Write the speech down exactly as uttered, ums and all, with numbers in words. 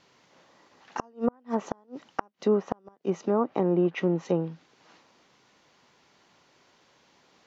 Aliman Hassan, Abdul Samad Ismail and Lee Choon Seng